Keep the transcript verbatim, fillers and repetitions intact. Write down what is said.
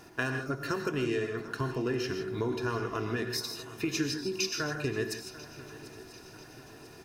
An accompanying compilation, Motown Unmixed, features each track in its